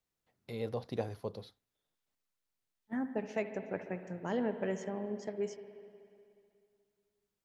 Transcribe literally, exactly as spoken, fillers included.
Eh, dos tiras de fotos. Ah, perfecto, perfecto. Vale, me parece un servicio.